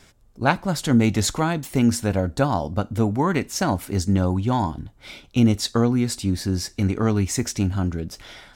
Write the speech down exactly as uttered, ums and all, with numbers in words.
Lackluster may describe things that are dull, but the word itself is no yawn. In its earliest uses, in the early sixteen hundreds,